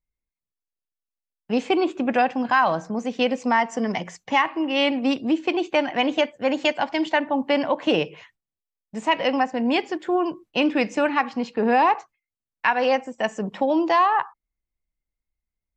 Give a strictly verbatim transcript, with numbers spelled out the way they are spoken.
Wie finde ich die Bedeutung raus? Muss ich jedes Mal zu einem Experten gehen? Wie, wie finde ich denn, wenn ich jetzt, wenn ich jetzt auf dem Standpunkt bin, okay, das hat irgendwas mit mir zu tun, Intuition habe ich nicht gehört, aber jetzt ist das Symptom da.